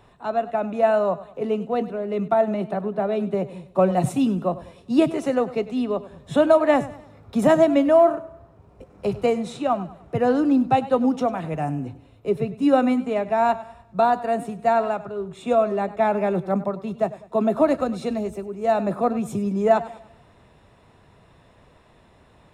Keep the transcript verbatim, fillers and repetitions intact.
haber cambiado el encuentro del empalme de esta Ruta veinte con la cinco. Y este es el objetivo. Son obras quizás de menor extensión, pero de un impacto mucho más grande. Efectivamente, acá va a transitar la producción, la carga, los transportistas, con mejores condiciones de seguridad, mejor visibilidad.